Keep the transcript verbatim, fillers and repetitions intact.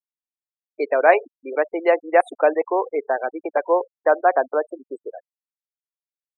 Eta orain, migratzaileak dira sukaldeko eta garbiketako txandak antolatzen dituztenak.